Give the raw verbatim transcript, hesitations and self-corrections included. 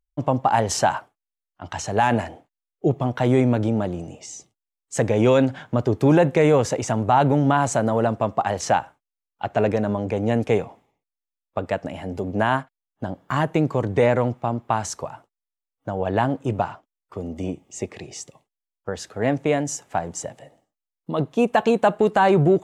ang pampaalsa, ang kasalanan, upang kayo'y maging malinis. Sa gayon, matutulad kayo sa isang bagong masa na walang pampaalsa, at talaga namang ganyan kayo, pagkat naihandog na ng ating korderong pampaskwa na walang iba kundi si Kristo. First Corinthians five seven. Magkita-kita po tayo bukas.